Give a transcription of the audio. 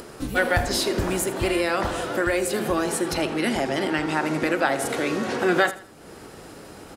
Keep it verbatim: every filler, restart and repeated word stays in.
We're about to shoot the music video for Raise Your Voice and Take Me to Heaven, and I'm having a bit of ice cream. I'm about